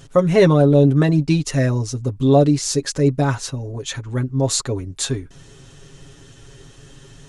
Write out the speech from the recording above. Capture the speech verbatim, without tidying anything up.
From him I learned many details of the bloody six-day battle which had rent Moscow in two.